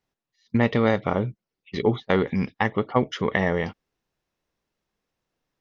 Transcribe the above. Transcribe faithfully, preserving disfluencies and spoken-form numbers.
Smederevo is also an agricultural area.